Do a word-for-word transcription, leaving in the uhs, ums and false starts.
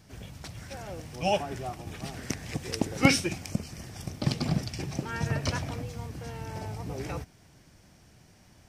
Door. Rustig. Maar er uh, staat van niemand uh, wat op geld.